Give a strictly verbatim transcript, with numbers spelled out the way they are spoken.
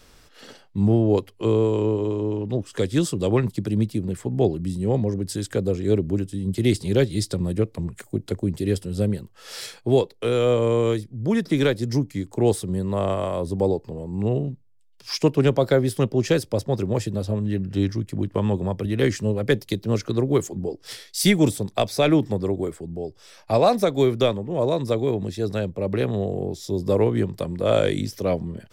Вот. Ну, скатился в довольно-таки примитивный футбол. И без него, может быть, ЦСКА даже, я говорю, будет интереснее играть, если там найдет там какую-то такую интересную замену. Вот. Будет ли играть Иджуки кроссами на Заболотного? Ну, что-то у него пока весной получается. Посмотрим. Осень, на самом деле, для Иджуки будет во многом определяющий. Но, опять-таки, это немножко другой футбол. Сигурдсон — абсолютно другой футбол. Алан Загоев, да, ну, ну Алан Загоева мы все знаем проблему со здоровьем там, да, и с травмами.